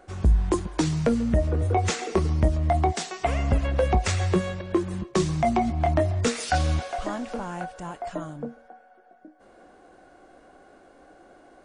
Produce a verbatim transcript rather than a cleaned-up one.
pond five dot com